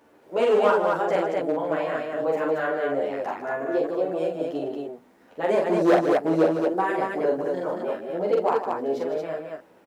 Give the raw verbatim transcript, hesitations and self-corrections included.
ไม่รู้ว่ามาเข้าใจใจกูบ้างไหมอ่ะกูไปทำงานเหนื่อยๆกลับมาเย็นก็ไม่มีให้กูกินกินแล้วเนี่ยกูเหยียบเหยียบกูเหยียบเหยียบบ้านเนี่ยเดินบนถนนเนี่ยไม่ได้กวาดกวาดเลยใช่ไหมเนี่ย